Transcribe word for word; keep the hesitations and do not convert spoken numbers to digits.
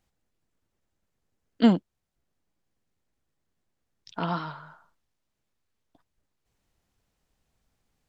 응. 아,